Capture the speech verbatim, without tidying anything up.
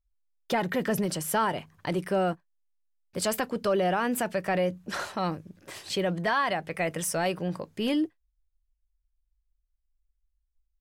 chiar cred că sunt necesare. Adică, deci asta cu toleranța pe care, și răbdarea pe care trebuie să o ai cu un copil,